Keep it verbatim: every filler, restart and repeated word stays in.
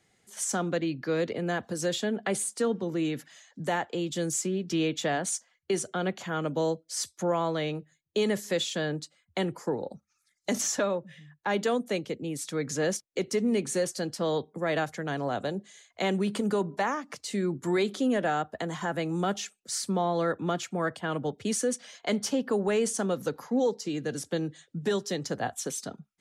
somebody good in that position, I still believe that agency, D H S, is unaccountable, sprawling, inefficient, and cruel. And so I don't think it needs to exist. It didn't exist until right after nine eleven. And we can go back to breaking it up and having much smaller, much more accountable pieces and take away some of the cruelty that has been built into that system.